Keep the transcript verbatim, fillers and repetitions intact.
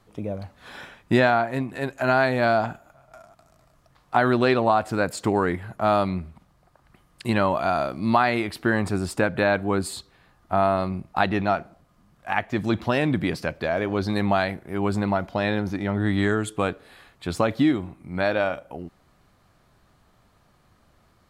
together. Yeah, and and, and I uh, I relate a lot to that story. Um, you know, uh, my experience as a stepdad was um, I did not actively plan to be a stepdad. It wasn't in my it wasn't in my plan. It was at younger years, but just like you, met a